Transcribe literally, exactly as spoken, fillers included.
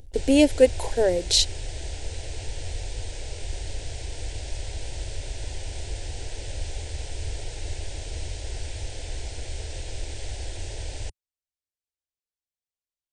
but be of good courage.